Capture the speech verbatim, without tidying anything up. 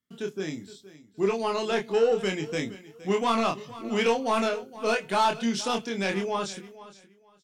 to things. We don't want to let go of anything. We want to. We don't want to let God do something that He wants to.